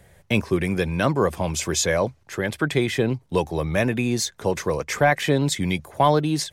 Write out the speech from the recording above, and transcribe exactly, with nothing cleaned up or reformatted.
including the number of homes for sale, transportation, local amenities, cultural attractions, unique qualities,